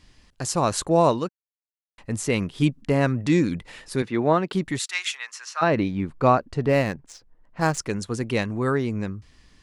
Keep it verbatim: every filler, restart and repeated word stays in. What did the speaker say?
I saw a squaw look and saying, "Heap damn dude." So if you want to keep your station in society, you've got to dance. Haskins was again worrying them.